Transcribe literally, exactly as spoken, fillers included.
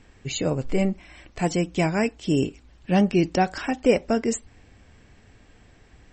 Shogatin Taje Gyagaki Rangi Dakhate Bagis